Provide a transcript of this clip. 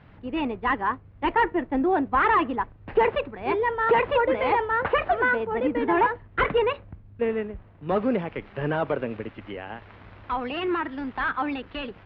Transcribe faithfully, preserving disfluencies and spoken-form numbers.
ಇದೇನೆ ಜಾಗ record peer ತಂದು ಒಂದ್ ವಾರ ಆಗಿಲ್ಲ ಕೆಡ್ಸಿಟ್ಬಿಡೆ ಮಗುನ ಹಾಕಿ ದನ ಬಡ್ದಂಗ್ ಬಡಿತಿದ್ಯಾ ಅವಳೇನ್ ಮಾಡಿದ್ಲು ಅಂತ ಅವಳನ್ನೇ ಕೇಳಿ